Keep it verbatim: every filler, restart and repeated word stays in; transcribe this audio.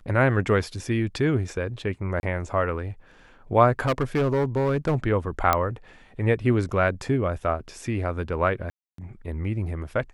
"And I am rejoiced to see you too," he said, shaking my hands heartily. "Why, Copperfield, old boy, don't be overpowered." And yet he was glad too, I thought, to see how the delight I had in meeting him affected